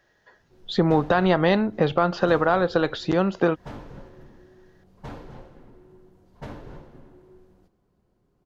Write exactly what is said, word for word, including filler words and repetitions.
Simultàniament es van celebrar les eleccions dels